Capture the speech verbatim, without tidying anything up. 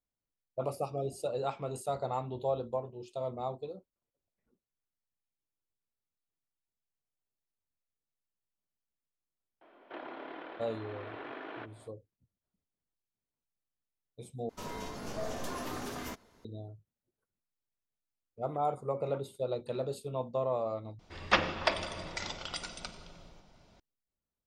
لا بس احمد الس... احمد السقا كان عنده طالب برضه واشتغل معاه وكده. ايوه ايوه بالظبط. اسمه كده. يا عم عارف اللي هو كان لابس في... كان لابس فيه نظاره.